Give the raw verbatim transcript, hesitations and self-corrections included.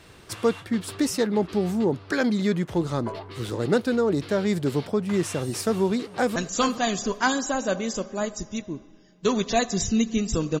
Spot pub spécialement pour vous en plein milieu du programme. Vous aurez maintenant les tarifs de vos produits et services favoris avant. And sometimes so answers are being supplied to people, though we try to sneak in some